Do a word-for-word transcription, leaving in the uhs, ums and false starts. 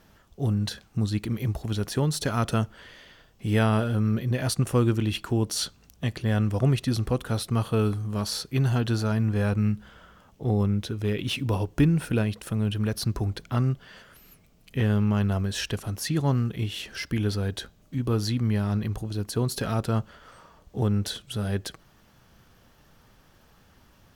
und Musik im Improvisationstheater. Ja, ähm, in der ersten Folge will ich kurz erklären, warum ich diesen Podcast mache, was Inhalte sein werden und wer ich überhaupt bin. Vielleicht fangen wir mit dem letzten Punkt an. Äh, mein Name ist Stefan Ziron. Ich spiele seit über sieben Jahren Improvisationstheater und seit